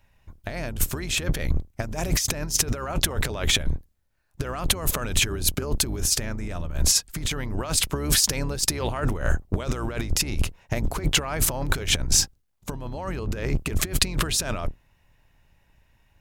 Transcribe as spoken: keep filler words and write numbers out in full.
and free shipping, and that extends to their outdoor collection. Their outdoor furniture is built to withstand the elements, featuring rust-proof stainless steel hardware, weather-ready teak, and quick-dry foam cushions. For Memorial Day, get fifteen percent off